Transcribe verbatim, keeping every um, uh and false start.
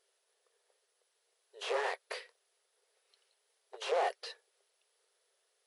jack, jet,